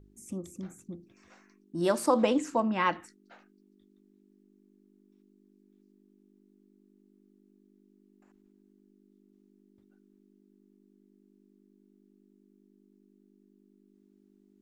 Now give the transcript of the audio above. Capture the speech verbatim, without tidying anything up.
Sim, sim, sim. E eu sou bem esfomeada.